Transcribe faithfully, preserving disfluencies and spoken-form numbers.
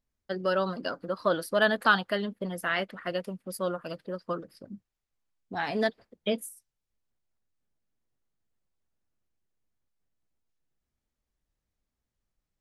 البرامج او كده خالص، ولا نطلع نتكلم في نزاعات وحاجات انفصال وحاجات كده خالص يعني. مع ان الناس.